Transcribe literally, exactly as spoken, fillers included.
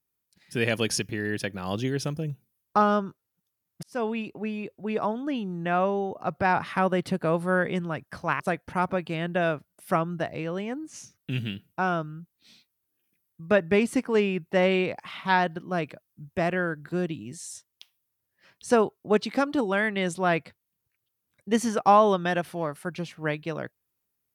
Do they have like superior technology or something? Um, so we we we only know about how they took over in like class, like propaganda from the aliens. Mm-hmm. Um, but basically they had like better goodies. So what you come to learn is like this is all a metaphor for just regular